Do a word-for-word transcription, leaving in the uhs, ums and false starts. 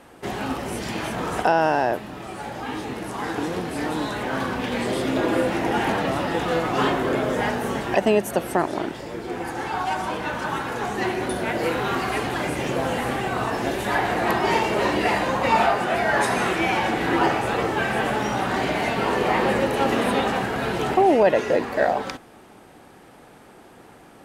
Uh, I think it's the front one. Oh, what a good girl.